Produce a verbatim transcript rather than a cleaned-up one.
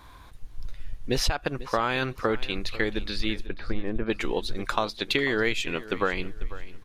Mishapen prion proteins carry the disease between individuals and cause deterioration of the brain.